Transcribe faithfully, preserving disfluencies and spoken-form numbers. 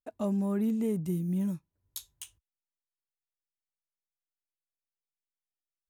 ọmọ orílẹ̀-èdè mìíràn.